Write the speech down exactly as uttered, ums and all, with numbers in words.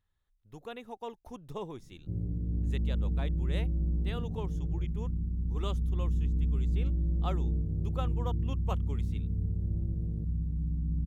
দোকানীসকল ক্ষুব্ধ হৈছিল যেতিয়া ডকাইতবোৰে তেওঁলোকৰ চুবুৰীটোত হুলস্থুলৰ সৃষ্টি কৰিছিল আৰু দোকানবোৰত লুটপাত কৰিছিল।